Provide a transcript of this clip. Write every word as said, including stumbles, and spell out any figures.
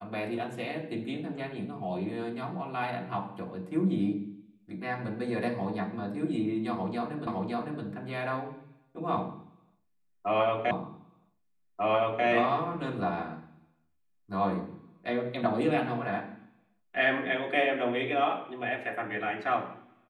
Bạn bè thì anh sẽ tìm kiếm tham gia những cái hội ờ, nhóm online anh học. Trời ơi, thiếu gì, Việt Nam mình bây giờ đang hội nhập mà, thiếu gì do hội nhóm để mình hội nhóm để mình tham gia đâu, đúng không? Rồi ok. Rồi ok. Đó nên là rồi, em em đồng ý với anh không có đã? Em em ok, em đồng ý cái đó, nhưng mà em sẽ phản biện lại anh sau.